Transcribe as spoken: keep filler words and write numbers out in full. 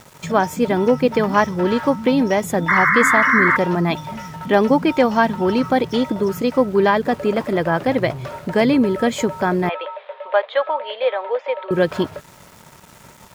देशवासी रंगों के त्योहार होली को प्रेम व सद्भाव के साथ मिलकर मनाएं। रंगों के त्योहार होली पर एक दूसरे को गुलाल का तिलक लगाकर व गले मिलकर शुभकामनाएं दें। बच्चों को गीले रंगों से दूर रखें।